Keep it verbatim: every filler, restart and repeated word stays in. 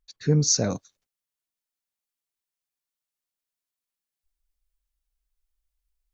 himself